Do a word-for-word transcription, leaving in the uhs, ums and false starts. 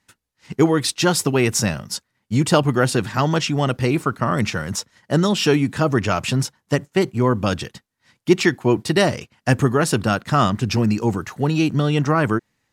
It works just the way it sounds. You tell Progressive how much you want to pay for car insurance, and they'll show you coverage options that fit your budget. Get your quote today at Progressive dot com to join the over twenty-eight million drivers.